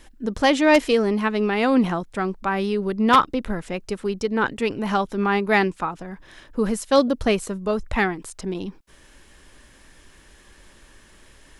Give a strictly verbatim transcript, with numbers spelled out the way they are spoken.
The pleasure I feel in having my own health drunk by you would not be perfect if we did not drink the health of my grandfather, who has filled the place of both parents to me."